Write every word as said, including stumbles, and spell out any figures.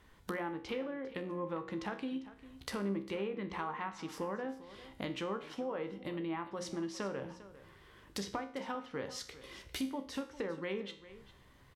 Breonna Taylor in Louisville, Kentucky, Tony McDade in Tallahassee, Florida, and George Floyd in Minneapolis, Minnesota. Despite the health risk, people took their rage